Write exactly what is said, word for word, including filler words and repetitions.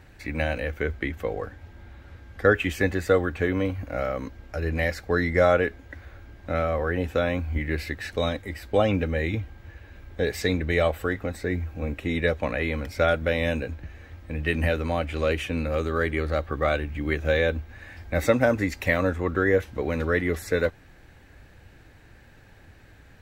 sixty-nine F F B four. Kurt, you sent this over to me. Um, I didn't ask where you got it uh, or anything. You just explain, explained to me that it seemed to be off frequency when keyed up on A M and sideband, and, and it didn't have the modulation the other radios I provided you with had. Now sometimes these counters will drift, but when the radio's set up